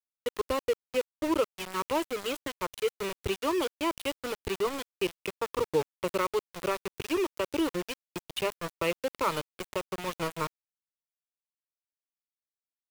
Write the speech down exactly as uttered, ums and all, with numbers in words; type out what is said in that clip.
депутаты всех уровней на базе местных общественных приемных и общественных приемных сельских округов. Разработан график приемов, который вы видите сейчас на своих экранах, и с которым можно ознакомиться.